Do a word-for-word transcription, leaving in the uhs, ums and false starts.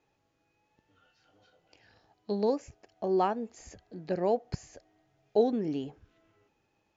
lost lands дропс онли